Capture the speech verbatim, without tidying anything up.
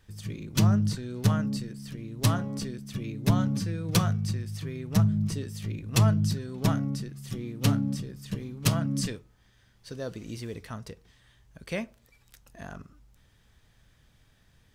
Three, one, two, one, two, three, one, two, three, one, two, one, two, three, one, two, three, one, two, one, two, three, one, two, three, one, two. So that'll be the easy way to count it. Okay. Um,